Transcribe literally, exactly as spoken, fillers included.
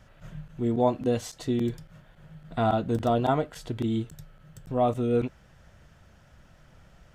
we want this to, uh, the dynamics to be, rather than